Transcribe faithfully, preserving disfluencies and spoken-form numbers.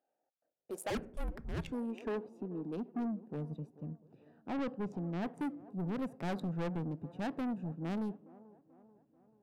Писать начал еще в семилетнем возрасте, а вот в восемнадцать его рассказ уже был напечатан в журнале